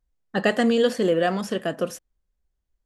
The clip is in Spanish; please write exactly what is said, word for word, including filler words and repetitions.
Acá también lo celebramos el catorce.